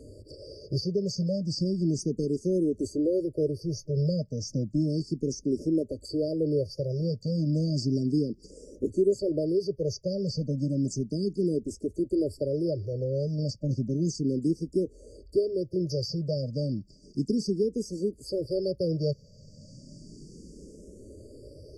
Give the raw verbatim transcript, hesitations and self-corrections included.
Η σύντομη συνάντηση έγινε στο περιθώριο της Συνόδου Κορυφής του ΝΑΤΟ, στο οποίο έχει προσκληθεί μεταξύ άλλων η Αυστραλία και η Νέα Ζηλανδία. Ο κύριος Αλμπανίζη προσκάλεσε τον κύριο Μητσοτάκη να επισκεφτεί την Αυστραλία, ενώ ο Έλληνας πρωθυπουργός συναντήθηκε και με την Τζασίντα Αρντέν. Οι τρεις ηγέτες συζήτησαν θέματα ενδιαφέροντα.